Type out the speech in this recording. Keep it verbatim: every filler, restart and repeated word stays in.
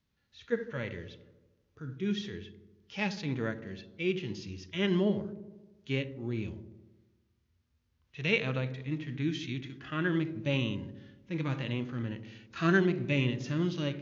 Scriptwriters, producers, casting directors, agencies, and more. Get real. Today, I would like to introduce you to Connor McBain. Think about that name for a minute. Connor McBain. It sounds like